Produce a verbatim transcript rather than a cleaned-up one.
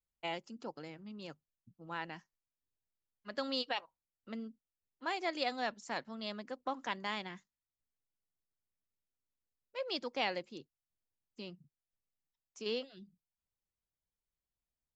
แต่จิ้งจกเลยไม่มีหรอกผมว่านะมันต้องมีแบบมันไม่จะเลี้ยงแบบสัตว์พวกนี้มันก็ป้องกันได้นะไม่มีตุ๊กแกเลยพี่จริงจริง